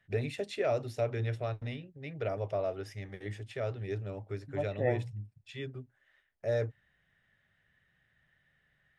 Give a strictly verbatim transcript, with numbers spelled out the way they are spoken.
bem chateado, sabe? Eu não ia falar nem, nem bravo a palavra, assim, é meio chateado mesmo, é uma coisa que eu já não vejo Boto. tanto sentido. É,